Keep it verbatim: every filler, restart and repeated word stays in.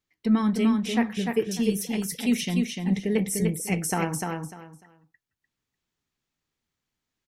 demanding Chakravarti's execution and Golitsyn's exile.